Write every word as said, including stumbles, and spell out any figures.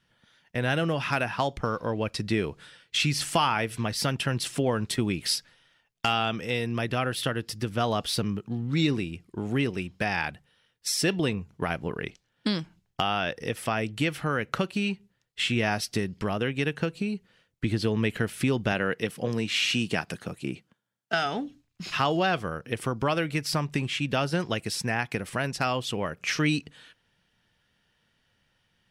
and I don't know how to help her or what to do. She's five. My son turns four in two weeks. Um, and my daughter started to develop some really, really bad sibling rivalry. Mm. Uh, if I give her a cookie, she asked, did brother get a cookie? Because it will make her feel better if only she got the cookie. Oh. However, if her brother gets something she doesn't, like a snack at a friend's house or a treat,